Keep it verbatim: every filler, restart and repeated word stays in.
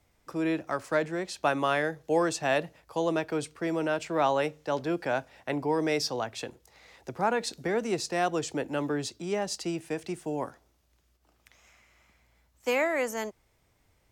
Included are Fredericks by Meyer, Boar's Head, Colomeco's Primo Naturale, Del Duca, and Gourmet Selection. The products bear the establishment numbers E S T fifty-four. There is an